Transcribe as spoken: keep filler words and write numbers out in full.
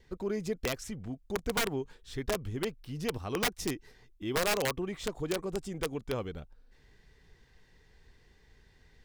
করেই যে taxi book করতে পারবো সেটা ভেবে কি যে ভালো লাগছে! এবার আর অটোরিক্শা খোঁজার কথা চিন্তা করতে হবে না।